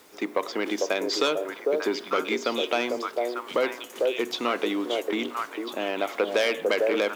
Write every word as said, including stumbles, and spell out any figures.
the proximity sensor, which is buggy sometimes, but it's not a huge deal. And after that, battery life